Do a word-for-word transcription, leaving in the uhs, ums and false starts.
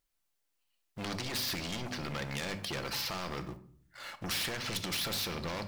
No dia seguinte de manhã, que era sábado, os chefes dos sacerdotes